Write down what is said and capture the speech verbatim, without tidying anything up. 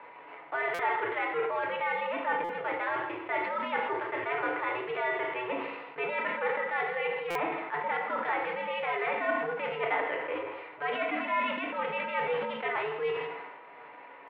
और अगर कुछ रेसिपी और भी डालनी है तो आप मुझे बताओ, पिस्ता जो भी आपको पसंद है, मखाने भी डाल सकते हैं। मैंने यहाँ पर थोड़ा सा काजू ऐड किया है, अगर आपको काजू भी नहीं डालना है तो आप उसे भी हटा सकते हैं। बढ़िया से मिला लीजिए, थोड़ी देर में आप देखेंगे कढ़ाई को एक